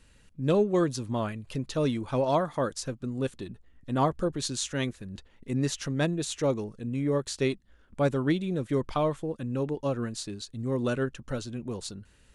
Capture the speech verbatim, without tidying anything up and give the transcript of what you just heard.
No words of mine can tell you how our hearts have been lifted and our purposes strengthened in this tremendous struggle in New York State by the reading of your powerful and noble utterances in your letter to President Wilson.